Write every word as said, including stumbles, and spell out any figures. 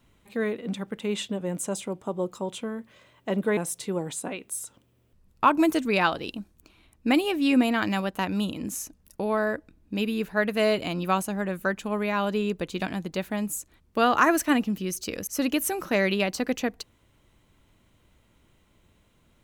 accurate interpretation of ancestral Pueblo culture, and great access to our sites. Augmented reality. Many of you may not know what that means, or maybe you've heard of it and you've also heard of virtual reality, but you don't know the difference. Well, I was kind of confused too. So to get some clarity, I took a trip to